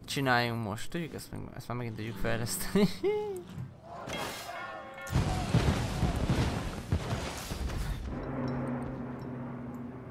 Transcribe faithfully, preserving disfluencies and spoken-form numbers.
csináljunk most? Tudjuk ezt, meg, ezt már megint tudjuk fejleszteni.